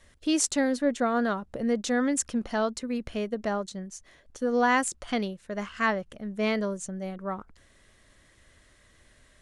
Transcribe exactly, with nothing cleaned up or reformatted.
Peace terms were drawn up, and the Germans compelled to repay the Belgians to the last penny for the havoc and vandalism they had wrought.